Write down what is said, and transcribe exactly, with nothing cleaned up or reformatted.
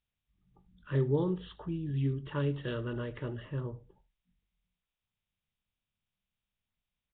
I won't squeeze you tighter than I can help.